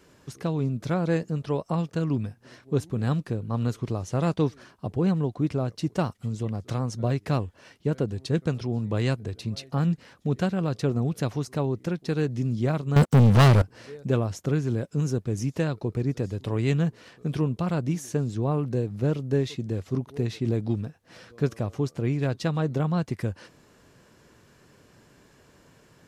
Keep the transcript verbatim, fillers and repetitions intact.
ca o intrare într-o altă lume. Vă spuneam că m-am născut la Saratov, apoi am locuit la Chita, în zona Transbaikal. Iată de ce, pentru un băiat de cinci ani, mutarea la Cernăuți a fost ca o trecere din iarnă în vară, de la străzile înzăpezite, acoperite de troiene, într-un paradis senzual de verde și de fructe și legume. Cred că a fost trăirea cea mai dramatică,